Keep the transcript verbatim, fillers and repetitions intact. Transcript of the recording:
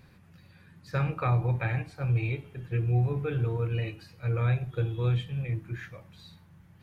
Some cargo pants are made with removable lower legs, allowing conversion into shorts.